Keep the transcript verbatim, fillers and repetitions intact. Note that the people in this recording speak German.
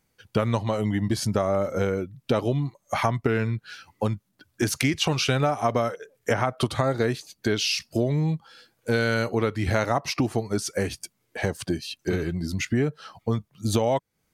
dann nochmal irgendwie ein bisschen da, äh, da rumhampeln und es geht schon schneller, aber er hat total recht, der Sprung äh, oder die Herabstufung ist echt heftig äh, in diesem Spiel und sorgt